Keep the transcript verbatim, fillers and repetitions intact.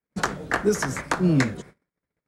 This is... Mm.